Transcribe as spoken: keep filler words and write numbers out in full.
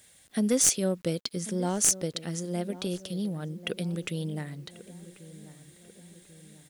And this here bit is the last bit as I'll ever take anyone to In Between Land.